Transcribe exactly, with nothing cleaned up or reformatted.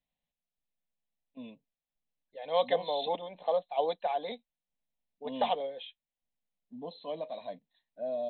مم. يعني هو كان بص موجود وانت خلاص اتعودت عليه مم. واتسحب يا باشا. بص اقول لك على حاجه.